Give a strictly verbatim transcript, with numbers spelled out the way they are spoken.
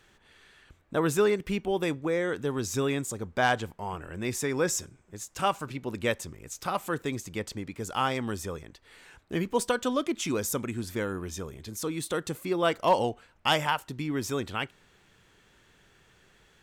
Now, resilient people, they wear their resilience like a badge of honor, and they say, listen, it's tough for people to get to me. It's tough for things to get to me because I am resilient. And people start to look at you as somebody who's very resilient, and so you start to feel like, uh-oh, I have to be resilient. And I